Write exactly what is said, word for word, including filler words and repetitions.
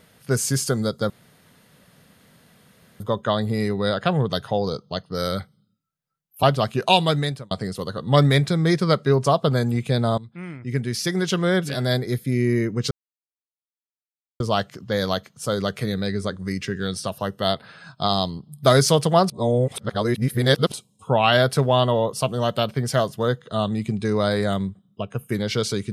the system that they've got going here, where I can't remember what they called it, like the fudge, like you, oh, momentum, I think is what they call it. Momentum meter that builds up, and then you can um mm. you can do signature moves, yeah. and then if you, which is like they're like so like Kenny Omega's like V trigger and stuff like that, um those sorts of ones. Or prior to one or something like that, I think is how it's work. Um, you can do a um like a finisher, so you can